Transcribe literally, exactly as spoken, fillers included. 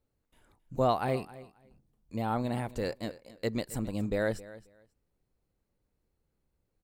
Well, I now I'm gonna have to admit something embarrassing.